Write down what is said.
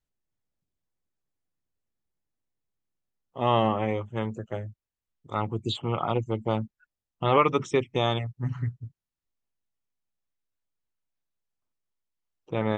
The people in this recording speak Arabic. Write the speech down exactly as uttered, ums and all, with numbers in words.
اه ايوه فهمتك ايوه. انا ما كنتش عارف فعلا. انا برضو كسبت يعني. تمام.